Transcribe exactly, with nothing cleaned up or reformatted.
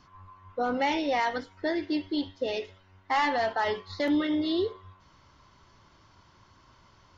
Romania was quickly defeated, however, by Germany.